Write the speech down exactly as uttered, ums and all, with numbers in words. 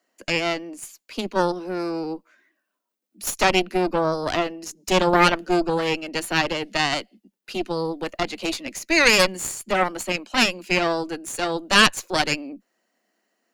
and people who studied Google and did a lot of Googling and decided that people with education experience, they're on the same playing field, and so that's flooding